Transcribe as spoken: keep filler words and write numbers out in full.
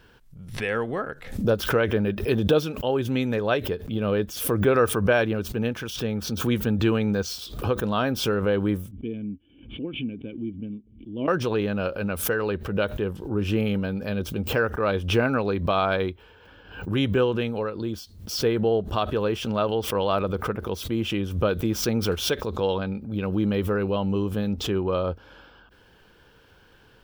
their work. That's correct. And it, it doesn't always mean they like it. You know, it's for good or for bad. You know, it's been interesting since we've been doing this hook and line survey. We've been fortunate that we've been largely in a in a fairly productive regime, and, and it's been characterized generally by rebuilding or at least stable population levels for a lot of the critical species. But these things are cyclical, and, you know, we may very well move into uh,